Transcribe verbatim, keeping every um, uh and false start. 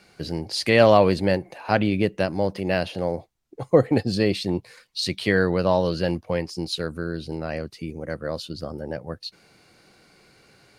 And scale always meant, how do you get that multinational organization secure with all those endpoints and servers and I O T and whatever else was on their networks?